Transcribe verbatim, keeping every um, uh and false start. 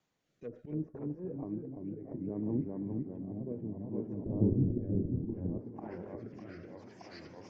Das Bundeskanzleramt an der Sammlung Bearbeitung